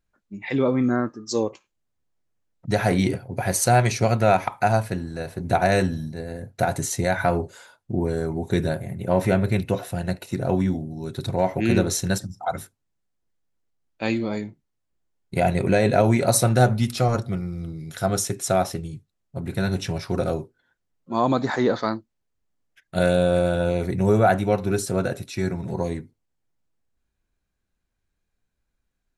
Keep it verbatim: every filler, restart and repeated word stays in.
حلو قوي انها تتزار. دي حقيقة، وبحسها مش واخدة حقها في ال- في الدعاية ال- بتاعت السياحة و و- وكده يعني. اه في أماكن تحفة هناك كتير قوي وتتراح وكده، امم. بس الناس مش عارفة. ايوه ايوه. يعني قليل قوي أصلا. دهب دي اتشهرت من خمس ست سبع سنين، قبل كده كانتش مشهورة قوي. ما اه ما دي حقيقة فعلا. آه في نويبع دي برضو لسه بدأت تتشهر من قريب.